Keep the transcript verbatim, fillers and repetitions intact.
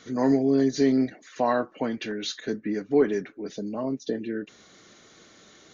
Normalizing far pointers could be avoided with a non-standard